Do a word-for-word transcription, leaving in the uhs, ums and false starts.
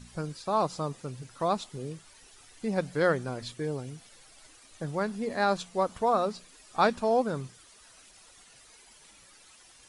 and saw something had crossed me, he had very nice feelings, and when he asked what 'twas, I told him.